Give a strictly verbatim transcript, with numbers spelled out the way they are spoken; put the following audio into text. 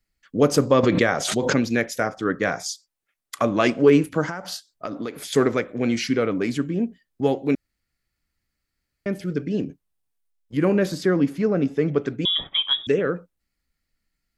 What's above a gas? What comes next after a gas? A light wave, perhaps, uh, like sort of like when you shoot out a laser beam. Well, when you through the beam, you don't necessarily feel anything, but the beam is there.